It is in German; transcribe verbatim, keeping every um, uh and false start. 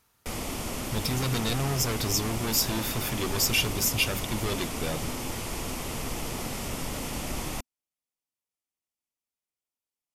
Mit dieser Benennung sollte Sowos Hilfe für die russische Wissenschaft gewürdigt werden.